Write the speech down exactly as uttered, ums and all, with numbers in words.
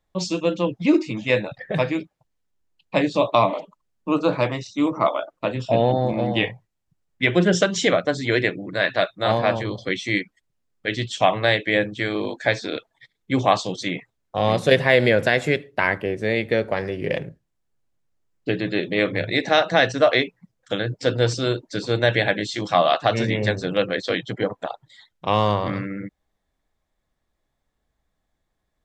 十分钟又停电了，他就他就说啊，不是还没修好啊，他就很嗯也哦也不是生气吧，但是有一点无奈，他那他就哦回去回去床那边就开始又划手机，哦，嗯，所以他也没有再去打给这一个管理员。对对对，没有没有，因为他他也知道，诶，可能真的是只是那边还没修好啊，他自己这样子嗯认为，所以就不用打，啊。嗯。